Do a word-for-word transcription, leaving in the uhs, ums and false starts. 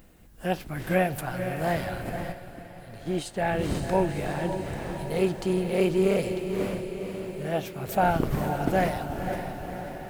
That's my grandfather there. He started the boatyard in eighteen eighty-eight. That's my father over there.